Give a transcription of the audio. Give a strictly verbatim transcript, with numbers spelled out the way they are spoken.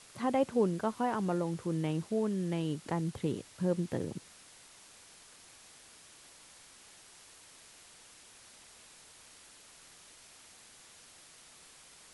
ถ้าได้ทุนก็ค่อยเอามาลงทุนในหุ้นในการเทรดเพิ่มเติม